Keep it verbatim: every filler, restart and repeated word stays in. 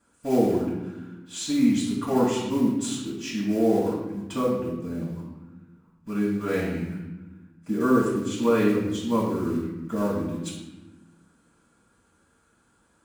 forward, seized the coarse boots that she wore, and tugged at them, but in vain. The earth which lay on its mother guarded its